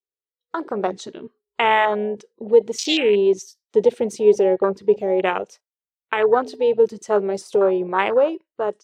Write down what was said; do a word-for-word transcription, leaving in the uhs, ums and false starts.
unconventional. And with the series, the different series that are going to be carried out, I want to be able to tell my story my way, but